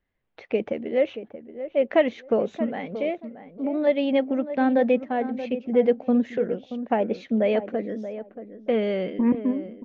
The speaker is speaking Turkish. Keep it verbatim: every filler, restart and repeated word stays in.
tüketebilir. tüketebilir. E, karışık olsun e, karışık bence. Olsun bence. Bunları yine gruptan da detaylı bir şekilde de konuşuruz. Paylaşımda yaparız. yaparız. E,